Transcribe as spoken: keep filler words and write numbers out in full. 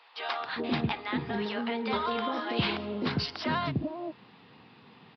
And I know you're a dirty boy.